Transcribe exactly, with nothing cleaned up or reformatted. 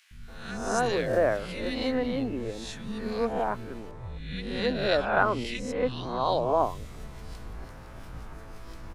I was there, in an Indian, who looked after me. Cynthia had found me, itching all along.